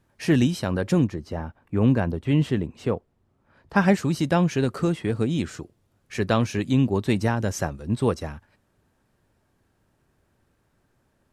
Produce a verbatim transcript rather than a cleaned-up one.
是理想的政治家，勇敢的军事领袖。他还熟悉当时的科学和艺术，是当时英国最佳的散文作家。